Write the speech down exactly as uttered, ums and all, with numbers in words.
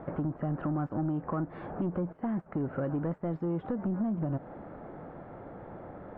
Centrum az Omékon, mintegy száz külföldi beszerző és több mint negyvenöt